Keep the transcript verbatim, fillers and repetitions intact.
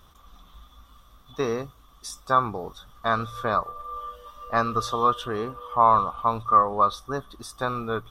They stumbled and fell, and the solitary horn-honker was left standing